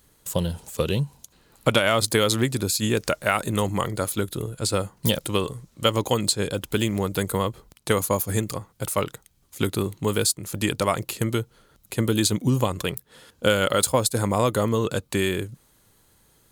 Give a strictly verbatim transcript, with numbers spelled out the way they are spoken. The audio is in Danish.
for det, ikke? Og der er også, det er også vigtigt at sige, at der er enormt mange, der er flygtet. Altså, ja. Du ved, hvad var grunden til, at Berlinmuren den kom op? Det var for at forhindre, at folk flygtede mod Vesten, fordi at der var en kæmpe, kæmpe ligesom udvandring. Uh, og jeg tror også, det har meget at gøre med, at det,